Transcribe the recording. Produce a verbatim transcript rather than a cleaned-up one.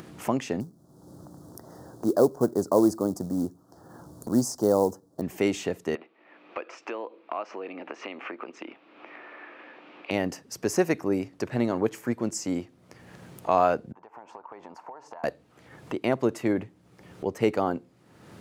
function, the output is always going to be rescaled and phase shifted, but still oscillating at the same frequency. And specifically, depending on which frequency uh, the differential equations force at, the amplitude will take on